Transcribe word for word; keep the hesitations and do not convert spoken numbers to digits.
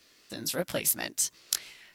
Replacement.